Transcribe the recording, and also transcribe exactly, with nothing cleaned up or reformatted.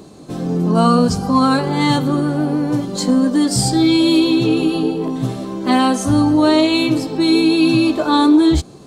Flows forever to the sea as the waves beat on the shore.